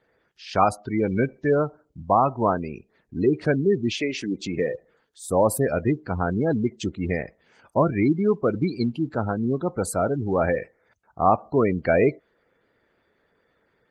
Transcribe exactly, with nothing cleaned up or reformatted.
शास्त्रीय नृत्य, बागवानी, लेखन में विशेष रुचि है। सौ से अधिक कहानियां लिख चुकी हैं और रेडियो पर भी इनकी कहानियों का प्रसारण हुआ है। आपको इनका एक